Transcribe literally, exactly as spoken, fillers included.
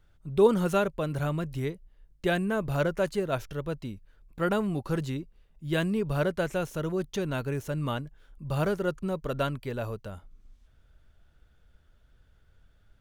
दोन हजार पंधरा मध्ये त्यांना भारताचे राष्ट्रपती प्रणव मुखर्जी यांनी भारताचा सर्वोच्च नागरी सन्मान भारतरत्न प्रदान केला होता.